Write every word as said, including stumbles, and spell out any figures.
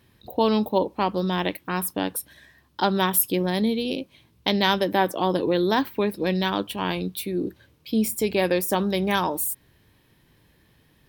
quote-unquote problematic aspects of masculinity. And now that that's all that we're left with, we're now trying to piece together something else.